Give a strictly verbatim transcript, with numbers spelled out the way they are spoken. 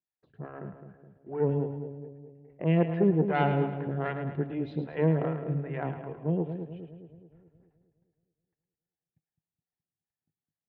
current will add to the diode current and produce an error in the output voltage.